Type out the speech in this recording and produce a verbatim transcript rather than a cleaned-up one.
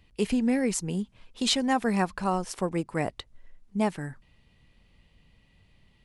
If he marries me, he shall never have cause for regret. Never.